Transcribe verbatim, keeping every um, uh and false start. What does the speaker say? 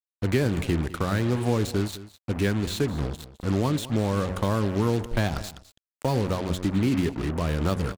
Again came the crying of voices, again the signals, and once more a car whirled past, followed almost immediately by another.